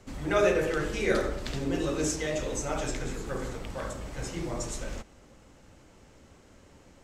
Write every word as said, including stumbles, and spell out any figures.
You know that if you're here in the middle of this schedule, it's not just because you're perfect at the parts, because he wants to spend